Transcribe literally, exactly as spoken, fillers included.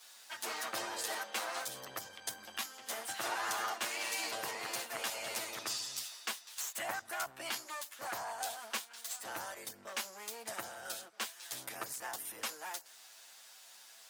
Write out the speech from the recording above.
I feel like